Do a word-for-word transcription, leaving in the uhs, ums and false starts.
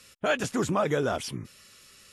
Hättest du's mal gelassen.